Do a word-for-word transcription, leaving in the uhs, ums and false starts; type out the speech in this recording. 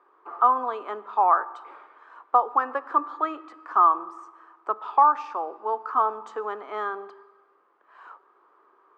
only in part. But when the complete comes, the partial will come to an end.